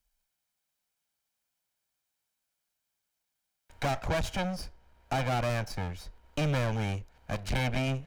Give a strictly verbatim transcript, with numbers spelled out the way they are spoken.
Got questions? I got answers. Email me at j b